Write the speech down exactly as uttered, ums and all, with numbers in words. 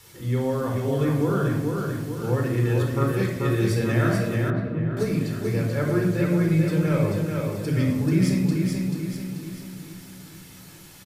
Your holy word, Lord, it is perfect, it is inerrant, complete. We have everything we need to know to be pleasing, pleasing,